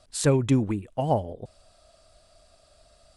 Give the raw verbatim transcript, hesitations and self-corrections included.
So do we all.